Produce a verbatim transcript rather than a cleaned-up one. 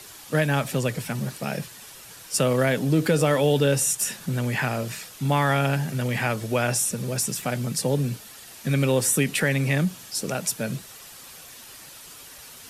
right now it feels like a family of five. So, right, Luca's our oldest, and then we have Mara, and then we have Wes, and Wes is five months old and in the middle of sleep training him. So that's been